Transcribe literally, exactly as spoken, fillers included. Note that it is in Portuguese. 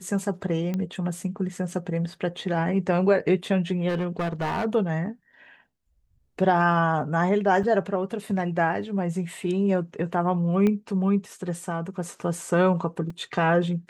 licença prêmio, tinha umas cinco licença prêmios para tirar, então eu, gua- eu tinha um dinheiro guardado, né? Pra, na realidade era para outra finalidade, mas enfim, eu, eu estava muito, muito estressado com a situação, com a politicagem.